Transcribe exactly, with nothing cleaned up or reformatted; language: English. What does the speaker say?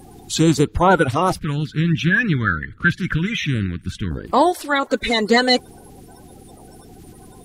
says that private hospitals in January. Christy Kalishian with the story. All throughout the pandemic,